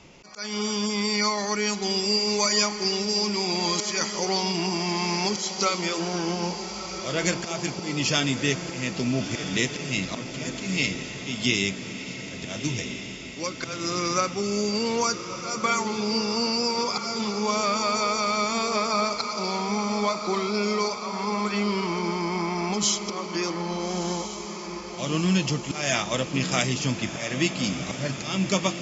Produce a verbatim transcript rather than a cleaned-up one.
और अगर काफिर कोई निशानी देखते हैं तो मुंह फेर लेते हैं और कहते हैं कि ये एक जादू है। और उन्होंने झुटलाया और अपनी ख्वाहिशों की पैरवी की और हर काम का वक्त